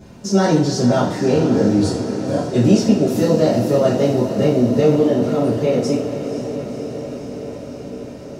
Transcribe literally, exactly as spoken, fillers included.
It's not even just about creating the music. Yeah. If these people feel that and feel like they will, they will, they're willing to come and pay a ticket.